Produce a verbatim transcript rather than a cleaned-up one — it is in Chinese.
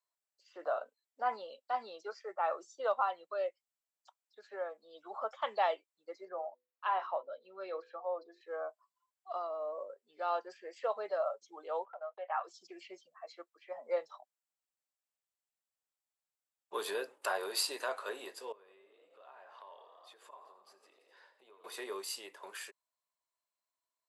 是的，那你那你就是打游戏的话，你会就是你如何看待你的这种爱好呢？因为有时候就是呃，你知道，就是社会的主流可能对打游戏这个事情还是不是很认同。我觉得打游戏它可以作为一个爱好去放松自己，有些游戏同时